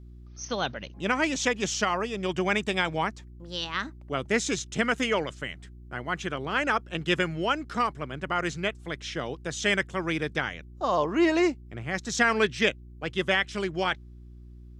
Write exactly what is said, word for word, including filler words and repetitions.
celebrity. You know how you said you're sorry and you'll do anything I want? Yeah? Well, this is Timothy Olyphant. I want you to line up and give him one compliment about his Netflix show, The Santa Clarita Diet. Oh, really? And it has to sound legit, like you've actually watched